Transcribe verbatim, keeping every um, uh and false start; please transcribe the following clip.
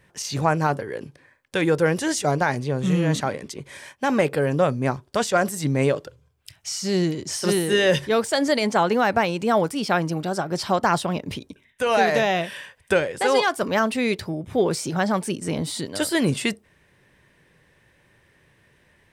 喜欢他的人。对，有的人就是喜欢大眼睛，有的人喜欢小眼睛、嗯、那每个人都很妙，都喜欢自己没有的。是 是, 是, 是有，甚至连找另外一半一定要我自己小眼睛，我就要找一个超大双眼皮，对对不对？对。但是要怎么样去突破喜欢上自己这件事呢？就是你去